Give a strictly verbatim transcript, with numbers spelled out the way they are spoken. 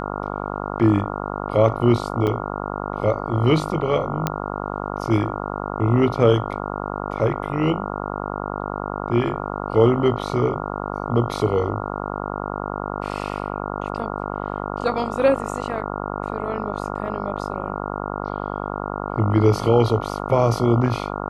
B. Bratwürste, Bra Würste braten. C. Rührteig, Teig rühren. D. Rollmöpse, Möpse rollen. Ich glaube, ich glaube, man muss relativ sicher für Rollmöpse keine Möpse rollen. Finden wir das raus, ob es wahr ist oder nicht?